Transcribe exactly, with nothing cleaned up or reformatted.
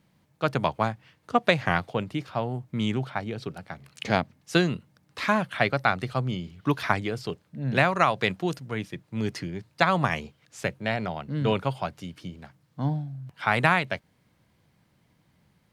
ก็จะบอกว่าก็ไปหาคนที่เขามีลูกค้าเยอะสุดละกันครับซึ่งถ้าใครก็ตามที่เขามีลูกค้าเยอะสุดแล้วเราเป็นผู้บริษัทมือถือเจ้าใหม่เสร็จแน่นอนโดนเขาขอ จี พี หนักขายได้แต่